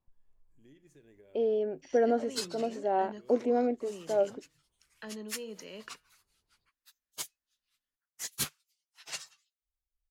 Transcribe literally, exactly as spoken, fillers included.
Eh, pero no sé si conoces a, últimamente he estado escuchando. Einen Redek